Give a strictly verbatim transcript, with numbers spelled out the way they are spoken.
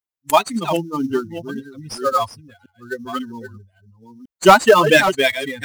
watching the home run derby, we're going to start off. We're going to roll over that. Josh Allen back to back.